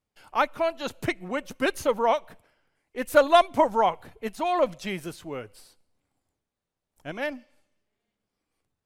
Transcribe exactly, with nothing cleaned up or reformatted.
I can't just pick which bits of rock. It's a lump of rock. It's all of Jesus' words. Amen?